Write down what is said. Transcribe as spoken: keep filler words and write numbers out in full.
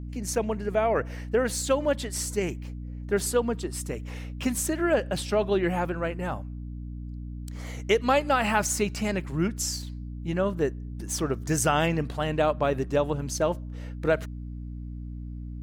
seeking someone to devour. There is so much at stake. There's so much at stake. Consider a, a struggle you're having right now. It might not have satanic roots, you know, that, that sort of designed and planned out by the devil himself, but I